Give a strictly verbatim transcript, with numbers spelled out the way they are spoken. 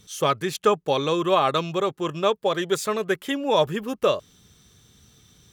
ସ୍ୱାଦିଷ୍ଟ ପଲଉର ଆଡ଼ମ୍ବରପୂର୍ଣ୍ଣ ପରିବେଷଣ ଦେଖି ମୁଁ ଅଭିଭୂତ।